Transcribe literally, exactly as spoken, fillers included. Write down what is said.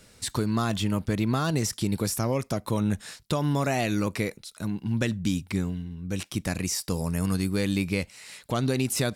immagino per i Maneskin, questa volta con Tom Morello che è un bel big, un bel chitarristone, uno di quelli che quando ha iniziato